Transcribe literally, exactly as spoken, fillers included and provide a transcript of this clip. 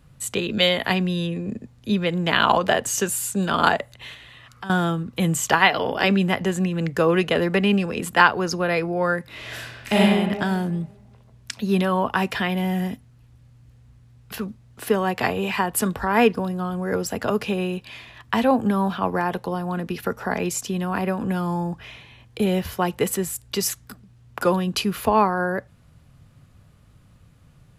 statement. I mean, even now, that's just not um, in style. I mean, that doesn't even go together. But anyways, that was what I wore. And, um, you know, I kind of f- feel like I had some pride going on where it was like, okay, I don't know how radical I want to be for Christ. You know, I don't know if like this is just going too far.